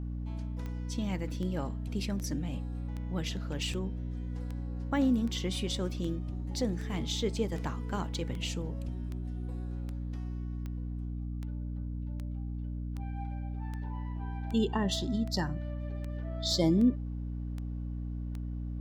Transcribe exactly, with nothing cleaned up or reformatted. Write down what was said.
亲爱的听友弟兄姊妹，我是何书，欢迎您持续收听《震撼世界的祷告》这本书。第二十一章，神